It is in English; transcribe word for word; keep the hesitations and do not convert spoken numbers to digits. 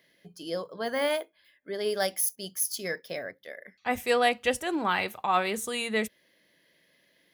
deal with it really like speaks to your character. I feel like just in life, obviously there's